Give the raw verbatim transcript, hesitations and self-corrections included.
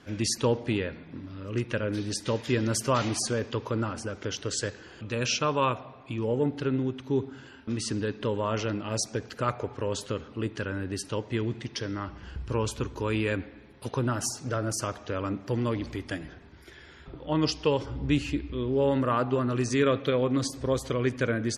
distopije, literarne distopije na stvarni svet oko nas. Dakle, što se dešava i u ovom trenutku, mislim da je to važan aspekt kako prostor literarne distopije utiče na prostor koji je oko nas danas aktuelan po mnogim pitanjima. Ono što bih u ovom radu analizirao, to je odnos prostora literarne distopije